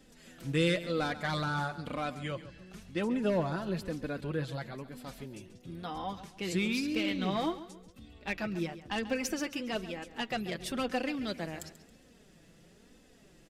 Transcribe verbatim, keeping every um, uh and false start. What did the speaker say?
de la Cala Ràdio. Déu-n'hi-do, eh, les temperatures, la calor que fa Fini. No, que dius sí? que no? Ha canviat. Perquè estàs aquí engaviat. Ha canviat. Surt al carrer i ho notaràs.